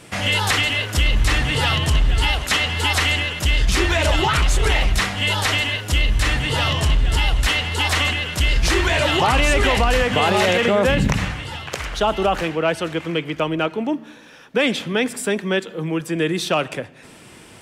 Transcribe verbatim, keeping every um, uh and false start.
You better watch me. Բարի եկո, բարի եկո, բարի Շատ ուրախ ենք, որ այսօր գտնում եք վիտամին ակումբում։ Դե ինչ, մենք սկսենք մեր մուլտիների շարքը։